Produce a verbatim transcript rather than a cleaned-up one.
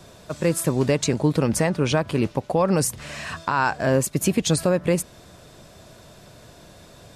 predstavu u Dečijem kulturnom centru Žak ili Pokornost, a specifičnost ove predstave